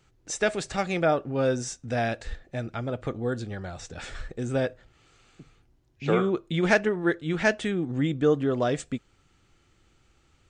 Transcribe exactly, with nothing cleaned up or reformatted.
Steph was talking about was that, and I'm going to put words in your mouth, Steph, is that sure. you you had to re, you had to rebuild your life. Be-